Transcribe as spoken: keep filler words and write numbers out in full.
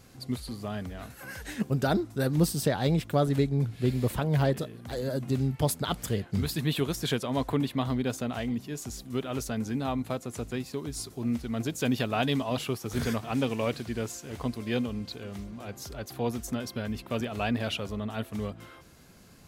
Das müsste sein, ja. Und dann? Dann müsstest du ja eigentlich quasi wegen, wegen Befangenheit äh, den Posten abtreten. Müsste ich mich juristisch jetzt auch mal kundig machen, wie das dann eigentlich ist. Es wird alles seinen Sinn haben, falls das tatsächlich so ist. Und man sitzt ja nicht alleine im Ausschuss, da sind ja noch andere Leute, die das äh, kontrollieren. Und ähm, als, als Vorsitzender ist man ja nicht quasi Alleinherrscher, sondern einfach nur